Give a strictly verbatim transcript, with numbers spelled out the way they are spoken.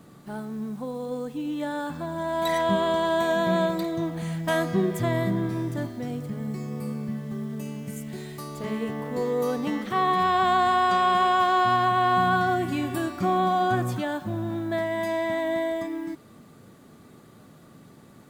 young, untended maidens, take warning how you court young men.